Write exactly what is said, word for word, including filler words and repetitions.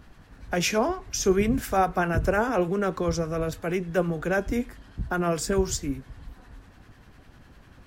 Això sovint fa penetrar alguna cosa de l'esperit democràtic en el seu si.